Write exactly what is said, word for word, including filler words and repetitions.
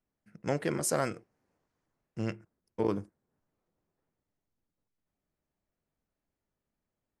ممكن مثلا. مم. قول.